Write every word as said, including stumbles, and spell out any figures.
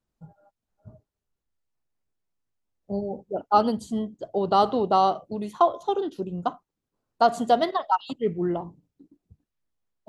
어, 야, 나는 진짜, 어, 나도, 나, 우리 서, 서른 둘인가? 나 진짜 맨날 나이를 몰라.